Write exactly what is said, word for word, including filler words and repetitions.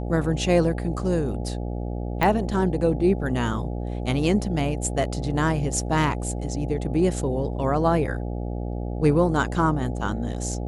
Reverend Shaler concludes, "Haven't time to go deeper now," and he intimates that to deny his facts is either to be a fool or a liar. We will not comment on this.